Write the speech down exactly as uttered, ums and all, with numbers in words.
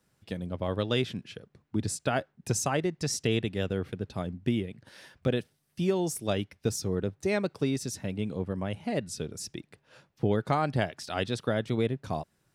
beginning of our relationship. We deci- decided to stay together for the time being, but it feels like the sword of Damocles is hanging over my head, so to speak. For context, I just graduated college.